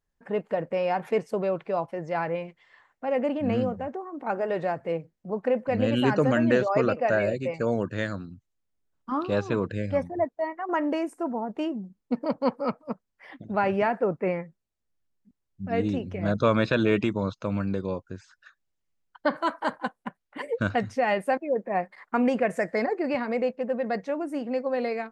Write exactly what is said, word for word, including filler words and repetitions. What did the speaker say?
क्रिप करते हैं यार, फिर सुबह उठ के ऑफिस जा रहे हैं। पर अगर ये नहीं हम्म। होता तो हम पागल हो जाते। वो क्रिप करने के मेनली साथ तो साथ हम मंडेज को एंजॉय भी कर लगता रहे है कि होते हैं। क्यों उठे हम, कैसे हाँ, उठे हम। कैसा लगता है ना, मंडेज तो बहुत ही वाहियात होते हैं। पर जी, ठीक है। मैं तो हमेशा लेट ही पहुंचता हूँ मंडे को ऑफिस। अच्छा, ऐसा भी होता है। हम नहीं कर सकते ना, क्योंकि हमें देख के तो फिर बच्चों को सीखने को मिलेगा।